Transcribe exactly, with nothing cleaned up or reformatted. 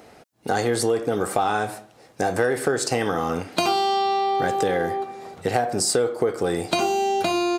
Now here's lick number five. That very first hammer on, right there, it happens so quickly.